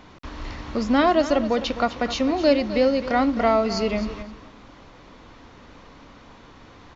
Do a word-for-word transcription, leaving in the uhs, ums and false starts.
Узнай у разработчиков, почему горит белый экран в браузере.